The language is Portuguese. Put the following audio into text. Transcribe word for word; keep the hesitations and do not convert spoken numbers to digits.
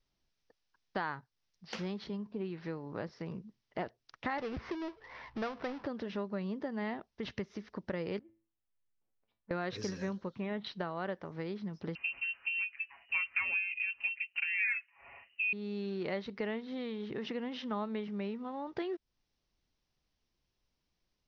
Tá. Gente, é incrível. Assim, é caríssimo. Não tem tanto jogo ainda, né? Específico pra ele. Eu acho que Pois ele é. veio um pouquinho antes da hora, talvez, no Play. E as grandes, os grandes nomes mesmo não tem